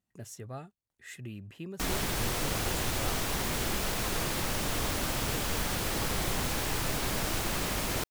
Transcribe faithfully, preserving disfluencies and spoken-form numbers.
अस्य वा श्रीभीमसेनजोशिराव